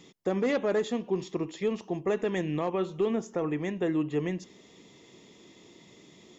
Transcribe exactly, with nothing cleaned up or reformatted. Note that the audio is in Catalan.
També apareixen construccions completament noves d'un establiment d'allotjaments